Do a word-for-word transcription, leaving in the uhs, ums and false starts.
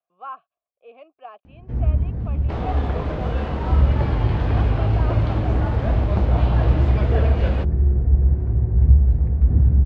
वाह, एहन प्राचीन शैलीक फर्नीचर